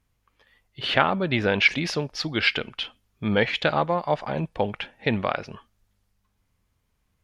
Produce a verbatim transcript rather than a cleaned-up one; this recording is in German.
Ich habe dieser Entschließung zugestimmt, möchte aber auf einen Punkt hinweisen.